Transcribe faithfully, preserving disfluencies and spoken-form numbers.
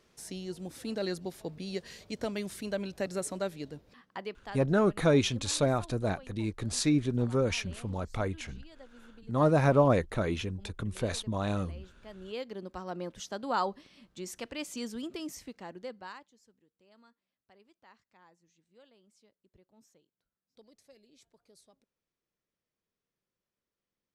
O fim da lesbofobia e também o fim da militarização da vida. He had no occasion to say after that that he had conceived an aversion for my patron. Neither had I occasion to confess my own. Negra no Parlamento Estadual diz que é preciso intensificar o debate sobre o tema para evitar casos de violência e preconceito. Estou muito feliz porque eu sou a